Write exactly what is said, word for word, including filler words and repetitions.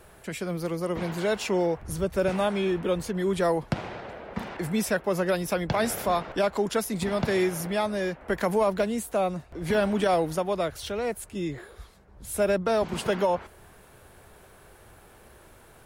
siedem zero zero w Międzyrzeczu z weteranami biorącymi udział w misjach poza granicami państwa. Jako uczestnik dziewiątej zmiany P K W Afganistan wziąłem udział w zawodach strzeleckich, Serie B. Oprócz tego